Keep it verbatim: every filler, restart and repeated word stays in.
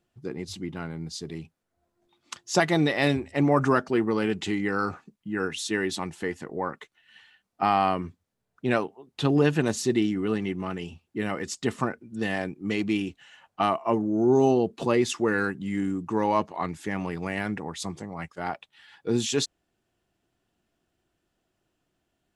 that needs to be done in the city. Second, and and more directly related to your your series on faith at work, um, you know, to live in a city, you really need money. You know, it's different than maybe uh, a rural place where you grow up on family land or something like that. It's just